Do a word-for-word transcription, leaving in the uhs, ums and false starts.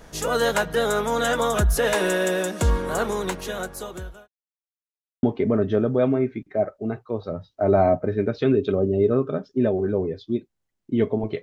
شده قدمونه موقته همونی که حتی Como que, bueno, yo les voy a modificar unas cosas a la presentación, de hecho lo voy a añadir otras y la voy, lo voy a subir. Y yo como que,